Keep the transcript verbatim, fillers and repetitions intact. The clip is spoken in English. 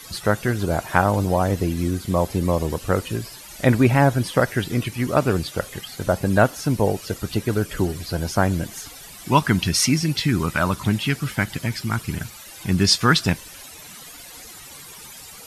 instructors about how and why they use multimodal approaches, and we have instructors interview other instructors about the nuts and bolts of particular tools and assignments. Welcome to Season two of Eloquentia Perfecta Ex Machina. In this first episode,